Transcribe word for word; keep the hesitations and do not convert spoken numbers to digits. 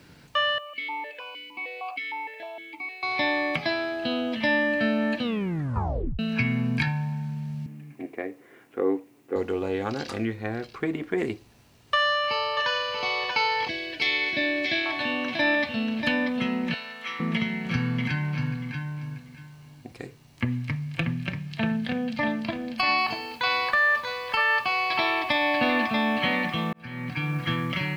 Okay, so throw delay on it and you have Pretty Pretty. Okay.